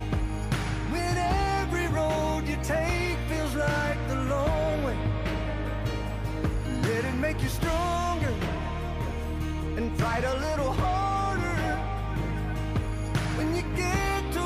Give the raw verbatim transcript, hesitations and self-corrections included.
When every road you take feels like the long way, let it make you stronger and fight a little harder. When you get